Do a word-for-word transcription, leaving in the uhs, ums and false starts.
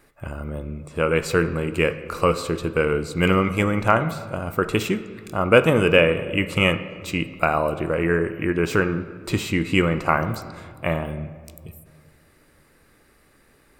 Um, and so they certainly get closer to those minimum healing times uh, for tissue. Um, but at the end of the day, you can't cheat biology, right? You're, you're there's certain tissue healing times, and